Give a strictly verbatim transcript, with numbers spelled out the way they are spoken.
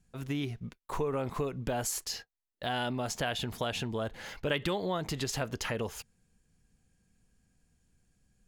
have the quote unquote best uh, mustache in Flesh and Blood, but I don't want to just have the title th